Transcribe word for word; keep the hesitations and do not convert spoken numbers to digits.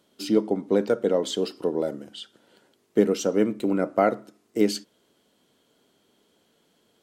solució completa per als seus problemes, però sabem que una part és